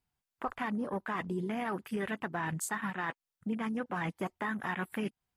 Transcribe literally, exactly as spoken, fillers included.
พวกท่านมีโอกาสดีแล้วที่รัฐบาลสหรัฐมีนโยบายจัดตั้งอาราเฟด